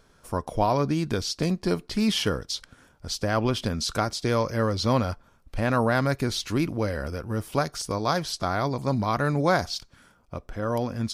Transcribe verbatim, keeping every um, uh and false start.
for quality, distinctive T-shirts. Established in Scottsdale, Arizona, Panoramic is streetwear that reflects the lifestyle of the modern West. Apparel and